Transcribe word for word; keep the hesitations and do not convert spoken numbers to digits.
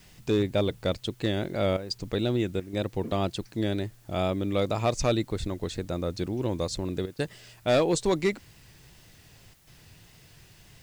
ਤੇ ਗੱਲ ਕਰ ਚੁੱਕੇ ਹਾਂ। ਇਸ ਤੋਂ ਪਹਿਲਾਂ ਵੀ ਇੱਦਾਂ ਦੀਆਂ ਰਿਪੋਰਟਾਂ ਆ ਚੁੱਕੀਆਂ ਨੇ। ਮੈਨੂੰ ਲੱਗਦਾ ਹਰ ਸਾਲ ਹੀ ਕੁਛ ਨਾ ਕੁਛ ਇੱਦਾਂ ਦਾ ਜ਼ਰੂਰ ਆਉਂਦਾ ਸੁਣਨ ਦੇ ਵਿੱਚ। ਉਸ ਤੋਂ ਅੱਗੇ